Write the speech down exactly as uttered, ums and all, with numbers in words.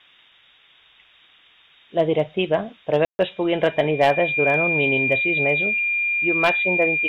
La directiva preveu que es puguin retenir dades durant un mínim de sis mesos i un màxim de vint-i-quatre.